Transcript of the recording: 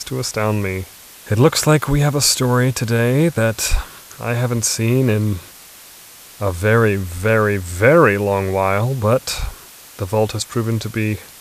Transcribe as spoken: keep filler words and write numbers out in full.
to astound me. It looks like we have a story today that I haven't seen in a very, very, very long while, but the vault has proven to be